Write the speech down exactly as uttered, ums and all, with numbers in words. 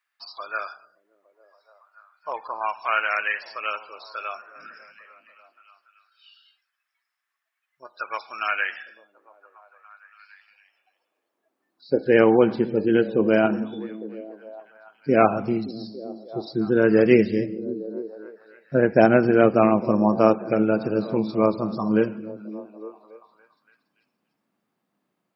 الصلاة أو كما قال عليه الصلاة والسلام. متفق عليه. صفحه اول چې فضیلت و بیان کیا حدیث سلسلہ جاری ہے. حضرت انس رضی اللہ عنہ فرماتا کہ اللہ کے رسول صلی اللہ علیہ وسلم څنګه